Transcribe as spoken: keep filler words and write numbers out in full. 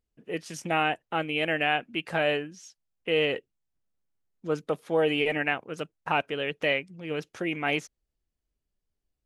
It's just not on the internet because it was before the internet was a popular thing. It was pre-MySpace.